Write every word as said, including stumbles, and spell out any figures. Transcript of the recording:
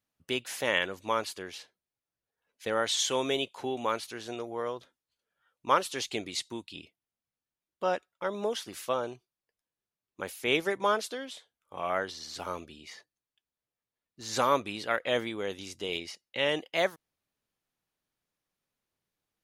big fan of monsters. There are so many cool monsters in the world. Monsters can be spooky, but are mostly fun. My favorite monsters are zombies. Zombies are everywhere these days, and every